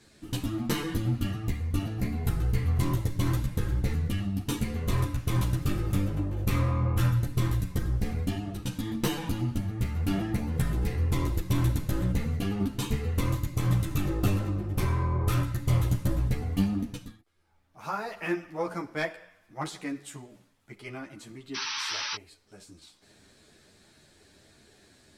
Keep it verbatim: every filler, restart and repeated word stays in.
Hi and welcome back once again to beginner intermediate slap bass lessons.